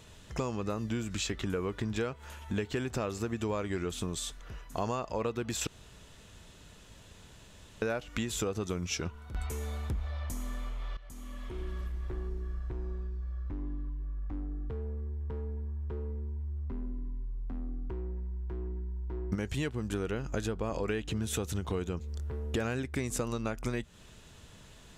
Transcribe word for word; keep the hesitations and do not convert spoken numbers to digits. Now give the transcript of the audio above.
tıklamadan düz bir şekilde bakınca lekeli tarzda bir duvar görüyorsunuz. Ama orada bir surat bir surata dönüşüyor. Map'in yapımcıları acaba oraya kimin suratını koydu? Genellikle insanların aklına